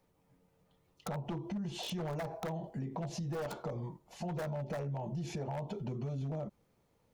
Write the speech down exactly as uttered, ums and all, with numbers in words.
Quant aux pulsions, Lacan les considère comme fondamentalement différentes de besoins.